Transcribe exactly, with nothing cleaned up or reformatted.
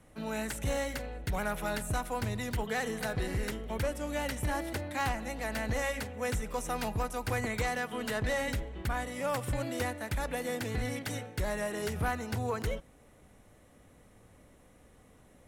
Mweske mwana falsafa umedimpo gari za bei. Mobeto gari safi kaya nenga na nei. Wezi kosa mokoto kwenye gari vunja bei. Mario fundi hata kabla ya miliki. Gari ya Rayvanny nguo nye